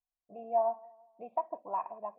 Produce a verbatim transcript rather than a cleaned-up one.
đi, ơ, đi xác thực lại là